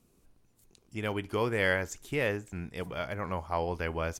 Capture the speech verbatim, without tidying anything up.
you know, we'd go there as kids, and it, I don't know how old I was,